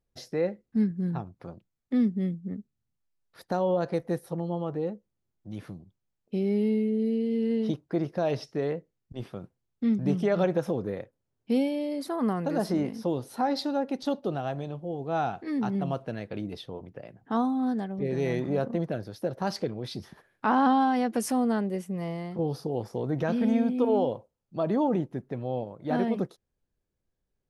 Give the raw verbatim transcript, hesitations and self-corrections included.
してうんうんさんぷん。うんうんうん。蓋を開けてそのままでにふん。へえ。ひっくり返してにふん。うんうんうん。出来上がりだそうで。へえ、そうなんただし、ですね。そう、最初だけちょっと長めの方がうんうん。温まってないからいいでしょう、みたいな。ああ、なるほで、ど、なるで、やってほど。みたんですよ。そしたら確かに美味しいです。ああ、やっぱそうなんですね。そうそうそう。で、逆に言うへえ。と、まあ、料理って言っても、やるはい。ことき